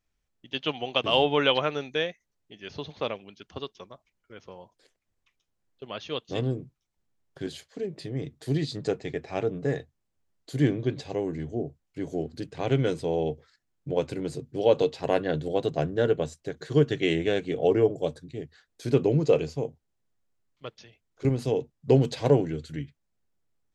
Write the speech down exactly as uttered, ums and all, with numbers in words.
이제 좀 뭔가 나와보려고 하는데 이제 소속사랑 문제 터졌잖아. 그래서 좀 아쉬웠지. 나는 그 슈프림 팀이 둘이 진짜 되게 다른데 둘이 은근 잘 어울리고, 그리고 둘이 다르면서 뭐가 들으면서 누가 더 잘하냐 누가 더 낫냐를 봤을 때 그걸 되게 얘기하기 어려운 것 같은 게 둘 다 너무 잘해서, 맞지? 그러면서 너무 잘 어울려 둘이.